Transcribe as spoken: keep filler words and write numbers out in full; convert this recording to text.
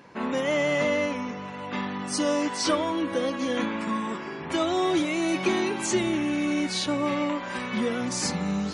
未最終得一個都已經知錯，讓時